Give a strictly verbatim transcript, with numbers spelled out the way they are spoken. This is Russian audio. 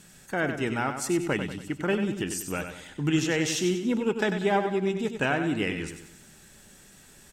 координации политики правительства. В ближайшие дни будут объявлены детали реализации.